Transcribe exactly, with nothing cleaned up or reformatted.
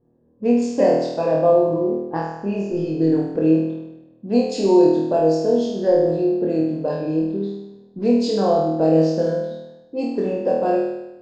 vinte e sete para Bauru, Assis e Ribeirão Preto, vinte e oito para São José do Rio Preto e Barretos, vinte e nove para Santos e trinta para